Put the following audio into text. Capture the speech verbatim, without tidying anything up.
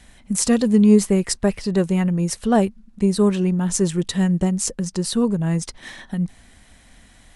Instead of the news they expected of the enemy's flight, these orderly masses returned thence as disorganized and